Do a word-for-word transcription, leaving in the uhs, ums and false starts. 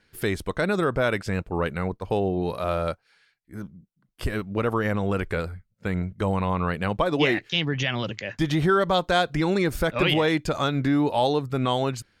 Facebook. I know they're a bad example right now with the whole uh, whatever Analytica thing going on right now. By the yeah, way, Cambridge Analytica. Did you hear about that? The only effective oh, yeah. way to undo all of the knowledge